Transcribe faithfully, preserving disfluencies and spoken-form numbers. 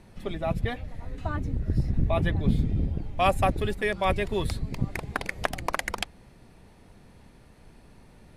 চল্লিশ আজকে পাঁচ পাঁচ একুশ পাঁচ সাতচল্লিশ থেকে পাঁচ একুশ